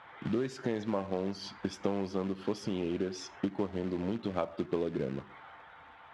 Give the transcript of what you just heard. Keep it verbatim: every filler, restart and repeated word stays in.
Dois cães marrons estão usando focinheiras e correndo muito rápido pela grama.